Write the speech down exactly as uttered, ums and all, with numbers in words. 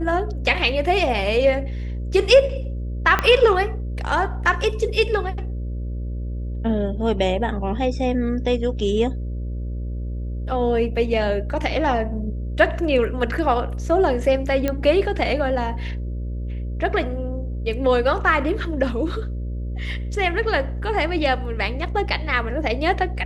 lớn, chẳng hạn như thế hệ chín x, tám x luôn ấy, cỡ tám x, chín x luôn ấy. Ờ, hồi bé bạn có hay xem Tây Du Ký không? Ôi bây giờ có thể là rất nhiều, mình có số lần xem Tây Du Ký có thể gọi là rất là những mười ngón tay đếm không đủ. Xem rất là, có thể bây giờ mình bạn nhắc tới cảnh nào mình có thể nhớ tới cảnh